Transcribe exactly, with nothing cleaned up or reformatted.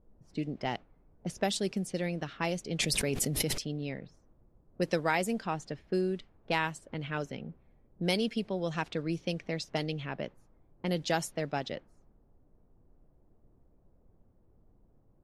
student debt, especially considering the highest interest rates in fifteen years. With the rising cost of food, gas, and housing, many people will have to rethink their spending habits and adjust their budgets.